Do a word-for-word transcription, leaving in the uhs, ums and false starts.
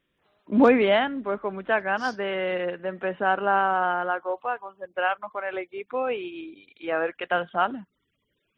Muy bien, pues con muchas ganas de, de empezar la, la Copa, concentrarnos con el equipo y, y a ver qué tal sale.